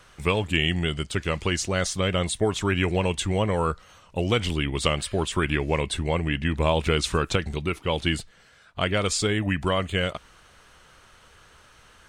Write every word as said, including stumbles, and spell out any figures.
Vel game that took place last night on Sports Radio one oh two point one, or allegedly was on Sports Radio one oh two point one. We do apologize for our technical difficulties. I gotta say, we broadcast...